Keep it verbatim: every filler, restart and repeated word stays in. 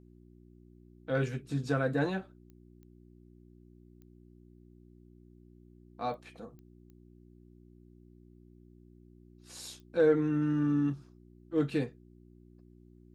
Euh, je vais te dire la dernière. Ah putain. Euh... Ok.